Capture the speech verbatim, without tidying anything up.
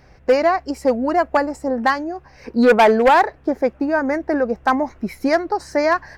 certera y segura cuál es el daño y evaluar que efectivamente lo que estamos diciendo sea